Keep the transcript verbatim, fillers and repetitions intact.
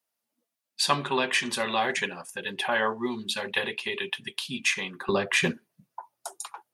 Some collections are large enough that entire rooms are dedicated to the keychain collection.